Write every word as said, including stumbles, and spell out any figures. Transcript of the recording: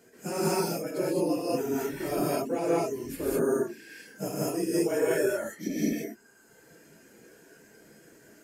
Uh, I told a lot of them, uh, brought up for uh, leading the way there.